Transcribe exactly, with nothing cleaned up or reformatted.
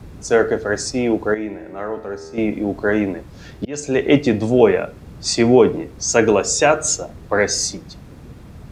Церковь России и Украины, народ России и Украины. Если эти двое сегодня согласятся просить,